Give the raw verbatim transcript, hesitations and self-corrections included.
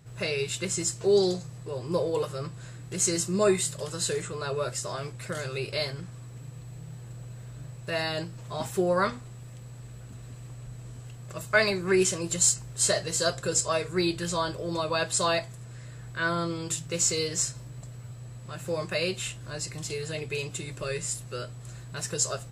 page. This is all, well, not all of them. This is most of the social networks that I'm currently in. Then our forum. I've only recently just set this up because I redesigned all my website, and this is my forum page. As you can see, there's only been two posts, but that's because I've